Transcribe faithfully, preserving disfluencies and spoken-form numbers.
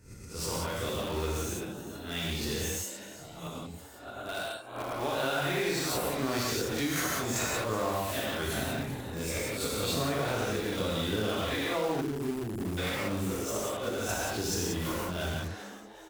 So I felt that was an idea. Um, uh, what, uh, I think it's just something nice that we do consider our everything. So it's not like I had a big idea, like, oh, that attaches to you from there.